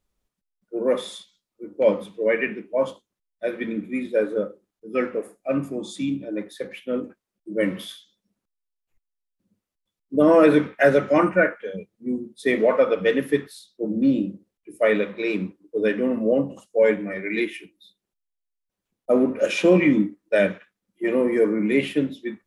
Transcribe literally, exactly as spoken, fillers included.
Taurus records, provided the cost has been increased as a result of unforeseen and exceptional events. Now, as a, as a contractor, you say, what are the benefits for me to file a claim? Because I don't want to spoil my relations. I would assure you that, you know, your relations with